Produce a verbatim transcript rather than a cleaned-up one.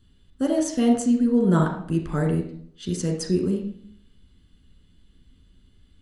Let us fancy we will not be parted, she said sweetly.